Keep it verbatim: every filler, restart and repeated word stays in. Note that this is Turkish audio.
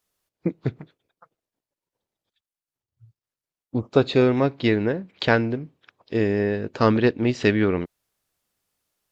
Usta çağırmak yerine kendim eee, tamir etmeyi seviyorum.